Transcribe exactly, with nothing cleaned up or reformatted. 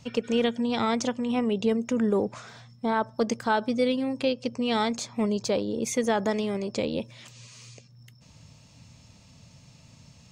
कितनी रखनी है, आंच रखनी है मीडियम टू लो। मैं आपको दिखा भी दे रही हूँ कि कितनी आंच होनी चाहिए, इससे ज़्यादा नहीं होनी चाहिए।